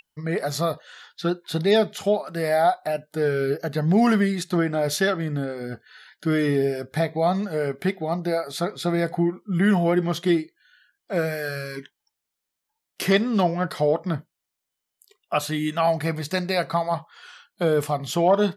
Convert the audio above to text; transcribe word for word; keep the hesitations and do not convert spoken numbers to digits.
med, altså, så, så det jeg tror, det er, at, øh, at jeg muligvis, du ved, når jeg ser min, øh, du ved, pack one, øh, pick one der, så, så vil jeg kunne lynhurtigt måske øh, kende nogle af kortene, og sige, nå okay, hvis den der kommer øh, fra den sorte,